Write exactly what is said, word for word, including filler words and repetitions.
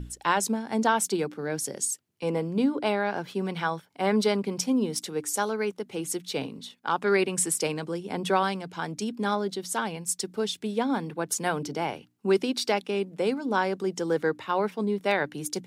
asthma, and osteoporosis. In a new era of human health, Amgen continues to accelerate the pace of change, operating sustainably and drawing upon deep knowledge of science to push beyond what's known today. With each decade, they reliably deliver powerful new therapies to